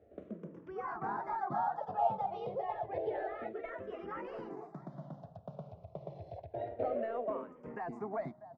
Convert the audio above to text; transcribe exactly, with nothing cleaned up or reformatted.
We are rolled down the road to the grave that means we're not breaking our lives without getting our knees. From now on, that's the way.